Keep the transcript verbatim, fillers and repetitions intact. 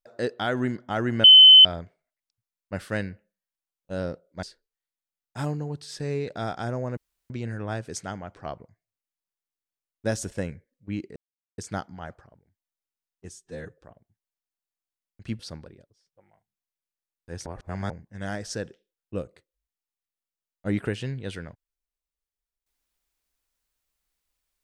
I rem- I remember uh, my friend. Uh, my I don't know what to say. Uh, I don't want to be in her life. It's not my problem. That's the thing. We. It's not my problem. It's their problem. And people, somebody else. Come on. That's not my own. And I said, "Look, are you Christian? Yes or no?"